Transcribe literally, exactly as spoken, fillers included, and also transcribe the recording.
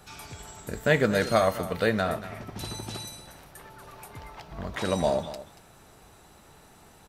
They're thinking they're powerful, but they not. I'm gonna kill them all.